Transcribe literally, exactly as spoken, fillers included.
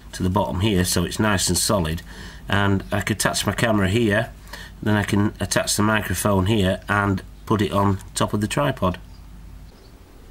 to the bottom here so it's nice and solid, and I can attach my camera here, then I can attach the microphone here and put it on top of the tripod.